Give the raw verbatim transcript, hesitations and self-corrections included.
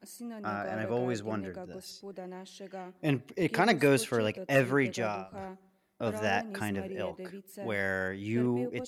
Uh, and I've always wondered this. And it kind of goes for like every job of that kind of ilk, where you, it's